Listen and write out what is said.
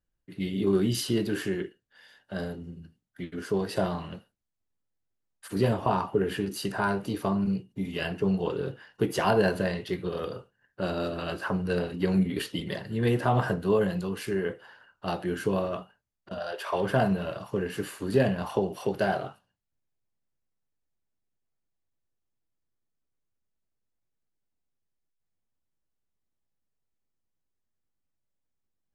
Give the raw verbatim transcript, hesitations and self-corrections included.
有有一些就是，嗯，比如说像福建话或者是其他地方语言中国的，会夹杂在这个呃他们的英语里面，因为他们很多人都是啊、比如说呃潮汕的或者是福建人后后代了。